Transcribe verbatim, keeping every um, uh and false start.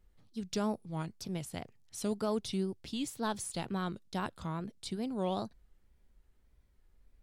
You don't want to miss it. So go to peace love stepmom dot com to enroll.